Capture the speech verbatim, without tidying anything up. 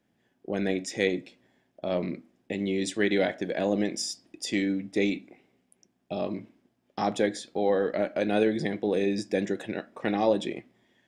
when they take um, and use radioactive elements to date um, objects. Or uh, another example is dendrochronology,